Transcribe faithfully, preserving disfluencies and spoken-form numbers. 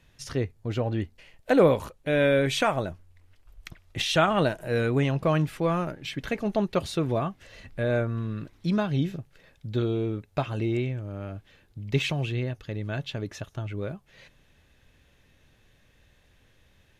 aujourd'hui. Alors, euh, Charles. Charles, euh, oui, encore une fois, je suis très content de te recevoir. Euh, il m'arrive de parler, euh, d'échanger après les matchs avec certains joueurs.